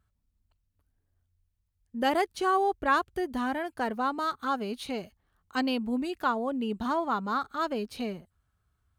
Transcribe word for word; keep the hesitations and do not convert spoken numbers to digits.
દરજ્જાઓ પ્રાપ્ત ધારણ કરવામાં આવે છે અને ભૂમિકાઓ નિભાવવામાં આવે છે.